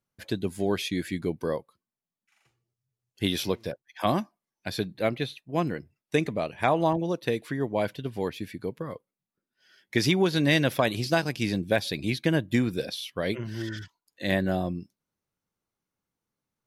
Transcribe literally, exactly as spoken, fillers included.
to divorce you if you go broke. He just looked at me. Huh? I said, I'm just wondering. Think about it. How long will it take for your wife to divorce you if you go broke? Because he wasn't in a fight. He's not like he's investing. He's going to do this, right? Mm-hmm. And um,